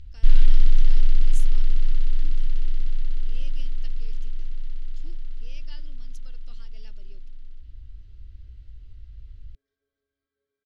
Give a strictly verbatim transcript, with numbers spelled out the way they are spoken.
ಕರಾಳಾಧ್ಯಾಯಕ್ಕೆ ಸ್ವಾಗತ ಅಂತಿದ್ರು. ಹೇಗೆ ಅಂತ ಕೇಳ್ತಿದ್ದ. ಥೂ, ಹೇಗಾದ್ರೂ ಮನ್ಸು ಬರುತ್ತೋ ಹಾಗೆಲ್ಲ ಬರೆಯೋಕೆ.